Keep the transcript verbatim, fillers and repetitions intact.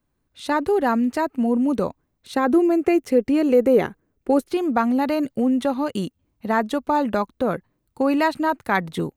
ᱥᱟᱹᱫᱷᱩ ᱨᱟᱢᱪᱟᱸᱫᱽ ᱢᱩᱨᱢᱩ ᱫᱚ ᱥᱟᱹᱫᱷᱩ ᱢᱮᱱᱛᱮᱭ ᱪᱷᱟᱹᱴᱭᱟᱹᱨ ᱞᱮᱫᱮᱭᱟ ᱯᱚᱪᱷᱤᱢ ᱵᱟᱝᱞᱟ ᱨᱮᱱ ᱩᱱ ᱡᱚᱦᱚᱜ ᱤᱡ ᱨᱟᱡᱽᱡᱚᱯᱟᱞ ᱰᱚᱠᱴᱚᱨ ᱠᱳᱹᱭᱞᱟᱥᱱᱟᱛᱷ ᱠᱟᱴᱡᱩ ᱾